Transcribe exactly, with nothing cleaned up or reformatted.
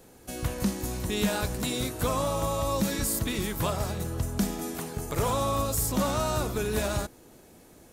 як ніколи співай, прославляй.